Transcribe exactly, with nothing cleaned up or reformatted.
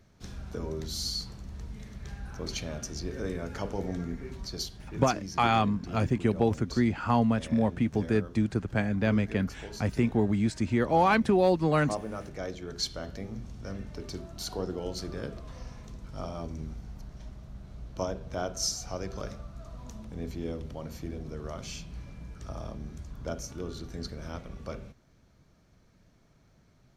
those those chances. You know, a couple of them just. But um, I think you'll both agree how much and more people did due to the pandemic, and I think where we used to hear, "Oh, I'm too old to learn." Probably not the guys you're expecting them to, to score the goals they did, um, but that's how they play. And if you want to feed into the rush, um, that's those are things going to happen. But